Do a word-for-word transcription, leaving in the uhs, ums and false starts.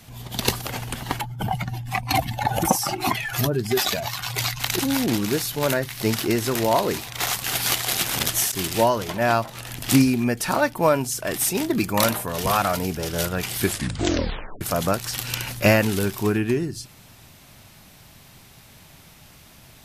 Let's see. What is this guy? Ooh, this one I think is a Wally. Let's see, Wally. Now, the metallic ones uh, seem to be going for a lot on eBay. They're like fifty-five bucks. And look what it is.